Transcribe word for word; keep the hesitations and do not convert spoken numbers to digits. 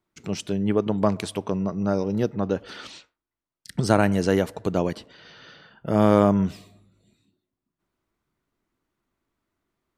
потому что ни в одном банке столько нет, надо заранее заявку подавать.